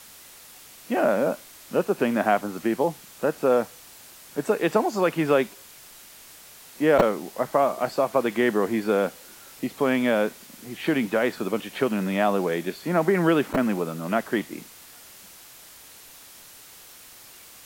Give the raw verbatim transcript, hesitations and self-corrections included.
Yeah, that's a thing that happens to people. That's a, it's a, it's almost like he's like, yeah, I saw, I saw Father Gabriel. He's a, he's playing a, he's shooting dice with a bunch of children in the alleyway. Just, you know, being really friendly with them though, not creepy.